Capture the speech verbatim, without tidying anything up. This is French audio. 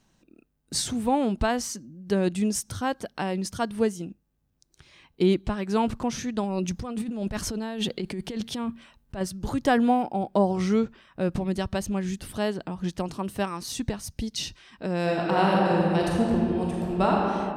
souvent on passe de, d'une strate à une strate voisine. Et par exemple, quand je suis dans, du point de vue de mon personnage et que quelqu'un passe brutalement en hors-jeu euh, pour me dire « passe-moi le jus de fraise » alors que j'étais en train de faire un super speech euh, à euh, ma troupe au moment du combat,